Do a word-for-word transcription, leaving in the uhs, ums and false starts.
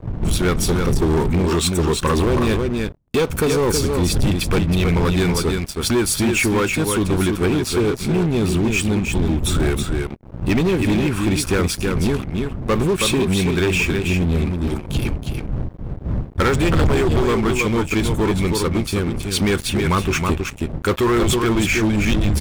в святце такого мужеского прозвания и отказался крестить под ним младенца, вследствие чего отец удовлетворился менее звучным Луцием, и меня ввели в христианский мир под вовсе не мудрящим именем Луки. Рождение мое было омрачено прискорбным событием смерти матушки, которая успела еще увидеть